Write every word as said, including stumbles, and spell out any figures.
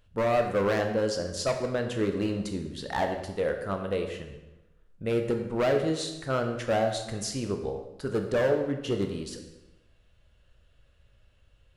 Broad verandas and supplementary lean-tos added to their accommodation made the brightest contrast conceivable to the dull rigidities